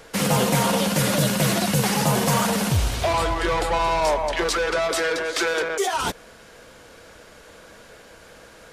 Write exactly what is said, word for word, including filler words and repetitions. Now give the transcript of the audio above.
On your mark, you better get set.